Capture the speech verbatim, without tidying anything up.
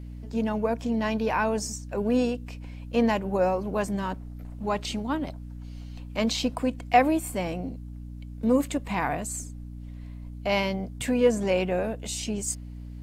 You know, working ninety hours a week in that world was not what she wanted. And she quit everything, moved to Paris, and two years later, she's